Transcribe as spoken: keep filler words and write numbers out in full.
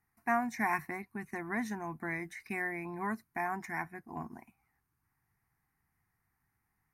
Southbound traffic with the original bridge carrying northbound traffic only.